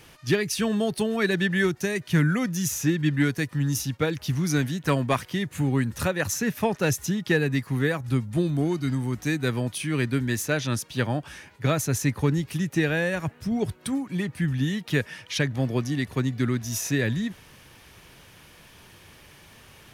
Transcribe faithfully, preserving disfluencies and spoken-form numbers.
Direction Menton et la bibliothèque L'Odyssée, bibliothèque municipale qui vous invite à embarquer pour une traversée fantastique à la découverte de bons mots, de nouveautés, d'aventures et de messages inspirants grâce à ses chroniques littéraires pour tous les publics. Chaque vendredi, les chroniques de l'Odyssée à Livre